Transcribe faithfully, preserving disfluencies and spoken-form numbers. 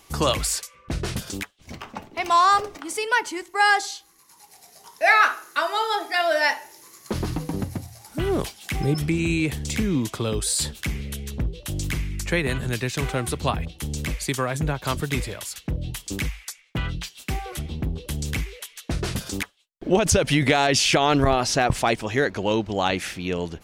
Close. Hey, Mom, you seen my toothbrush? Yeah, I'm almost done with it. Oh, maybe too close. Trade-in and additional terms apply. See Verizon dot com for details. What's up, you guys? Sean Ross at Fightful here at Globe Life Field.